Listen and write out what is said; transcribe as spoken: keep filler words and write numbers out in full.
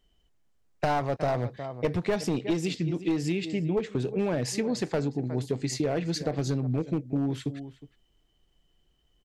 Tava, tava. É porque assim, existe, existe duas coisas. Um é, se você faz o concurso de oficiais, você está fazendo um bom concurso,